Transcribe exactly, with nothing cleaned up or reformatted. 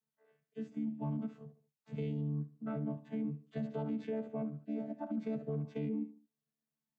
is the wonderful team, no not team, just W T F one, the W T F one team.